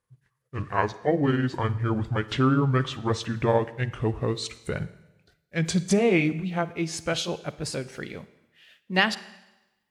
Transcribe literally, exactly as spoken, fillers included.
And as always, I'm here with my Terrier Mix rescue dog and co-host, Finn. And today we have a special episode for you. National